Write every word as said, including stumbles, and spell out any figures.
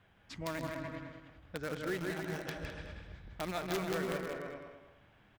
this morning as I was reading that. I'm not doing very well.